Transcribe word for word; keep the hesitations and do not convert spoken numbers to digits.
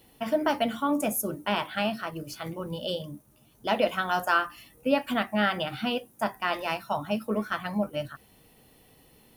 ขึ้นไปเป็นห้องเจ็ดศูนย์แปดให้ค่ะอยู่ชั้นบนนี้เองแล้วเดี๋ยวทางเราจะเรียกพนักงานเนี่ยให้จัดการย้ายของให้คุณลูกค้าทั้งหมดเลยค่ะ